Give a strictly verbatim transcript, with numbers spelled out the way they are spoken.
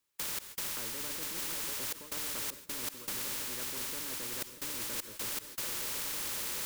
Alde batetik, eskolak jasotzen dituen irakurtzen eta idazten ikasteko.